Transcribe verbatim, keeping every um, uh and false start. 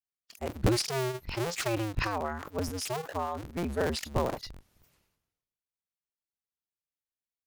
and boosting penetrating power was the so-called reversed bullet.